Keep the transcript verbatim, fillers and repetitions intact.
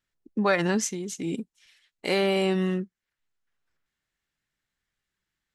Bueno, sí, sí. Em,